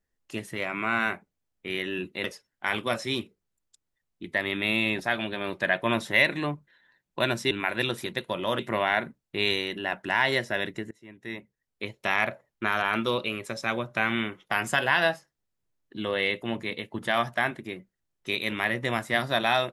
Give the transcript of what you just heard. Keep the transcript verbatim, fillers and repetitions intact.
que se llama el, el- algo así. Y también me, o sea, como que me gustaría conocerlo. Bueno, sí, el mar de los siete colores, probar eh, la playa, saber qué se siente estar nadando en esas aguas tan, tan saladas. Lo he como que escuchado bastante, que, que el mar es demasiado salado